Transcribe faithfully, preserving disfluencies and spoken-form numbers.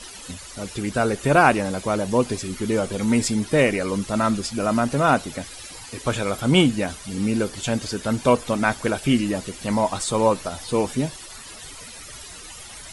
l'attività letteraria, nella quale a volte si richiudeva per mesi interi allontanandosi dalla matematica, e poi c'era la famiglia. Nel milleottocentosettantotto nacque la figlia, che chiamò a sua volta Sofia.